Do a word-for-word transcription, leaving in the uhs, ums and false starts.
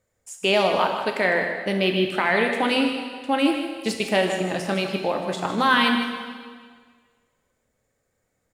scale a lot quicker than maybe prior to twenty twenty, just because, you know, so many people are pushed online.